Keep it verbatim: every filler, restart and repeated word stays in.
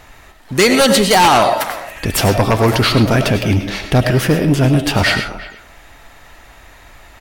Den wünsche ich auch. Der Zauberer wollte schon weitergehen, da griff er in seine Tasche.